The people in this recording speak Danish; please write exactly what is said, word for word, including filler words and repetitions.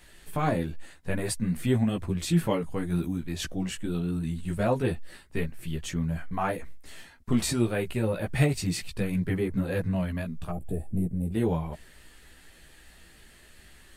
fejl, da næsten fire hundrede politifolk rykkede ud ved skoleskyderiet i Uvalde den fireogtyvende maj. Politiet reagerede apatisk, da en bevæbnet atten-årig mand dræbte nitten elever.